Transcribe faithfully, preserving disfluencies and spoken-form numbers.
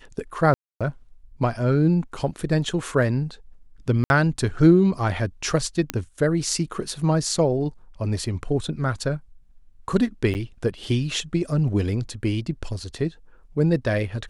that Crowther, my own confidential friend, the man to whom I had trusted the very secrets of my soul on this important matter, could it be that he should be unwilling to be deposited when the day had